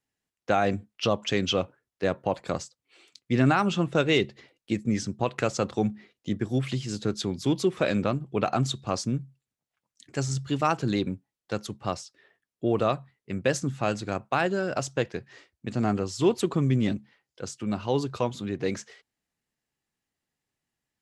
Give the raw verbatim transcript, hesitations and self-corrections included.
dein Jobchanger, der Podcast. Wie der Name schon verrät, geht es in diesem Podcast darum, die berufliche Situation so zu verändern oder anzupassen, dass das private Leben dazu passt. Oder im besten Fall sogar beide Aspekte miteinander so zu kombinieren, dass du nach Hause kommst und dir denkst,